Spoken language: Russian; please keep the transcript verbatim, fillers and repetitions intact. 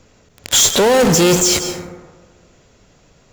Что одеть?